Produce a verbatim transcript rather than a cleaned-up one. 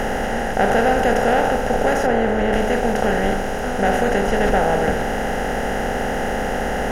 Après vingt-quatre heures, pourquoi seriez-vous irrité contre lui ? Ma faute est irréparable.